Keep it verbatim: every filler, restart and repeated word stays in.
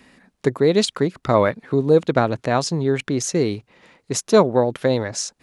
The greatest Greek poet, who lived about a thousand years B C, is still world famous.